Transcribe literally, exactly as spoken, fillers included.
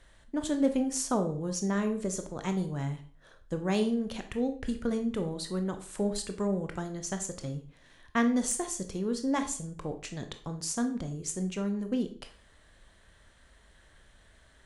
Not a living soul was now visible anywhere. The rain kept all people indoors who were not forced abroad by necessity, and necessity was less importunate on Sundays than during the week.